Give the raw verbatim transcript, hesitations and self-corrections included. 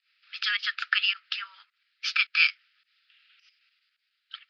めちゃめちゃ作り置きをしてて、